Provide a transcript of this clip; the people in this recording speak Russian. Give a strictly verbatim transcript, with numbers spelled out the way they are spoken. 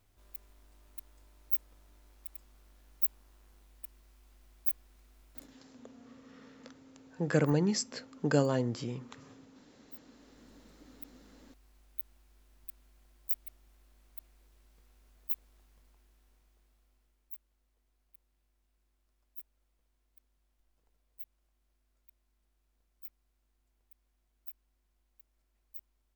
Гармонист Голландии.